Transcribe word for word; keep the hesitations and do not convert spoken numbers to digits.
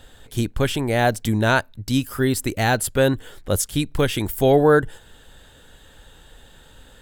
Keep pushing ads. Do not decrease the ad spend. Let's keep pushing forward.